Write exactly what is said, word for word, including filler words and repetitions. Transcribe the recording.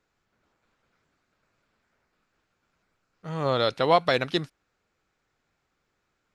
เออเดี๋ยวจะว่าไปน้ำจิ้ม